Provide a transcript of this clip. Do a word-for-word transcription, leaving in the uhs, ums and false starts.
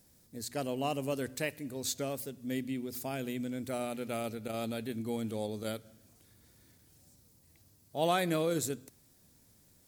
It's got a lot of other technical stuff that may be with Philemon and da, da, da, da, da, and I didn't go into all of that. All I know is that